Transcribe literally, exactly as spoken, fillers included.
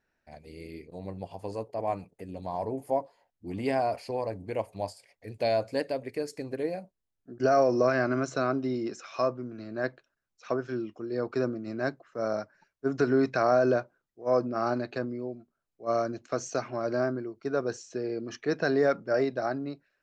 يعني ومن المحافظات طبعا اللي معروفة وليها شهرة كبيرة في مصر. انت طلعت قبل كده اسكندرية؟ لا والله، يعني مثلا عندي صحابي من هناك، صحابي في الكلية وكده من هناك، فبيفضلوا يقولوا لي تعالى واقعد معانا كام يوم ونتفسح ونعمل وكده. بس مشكلتها اللي هي بعيدة عني،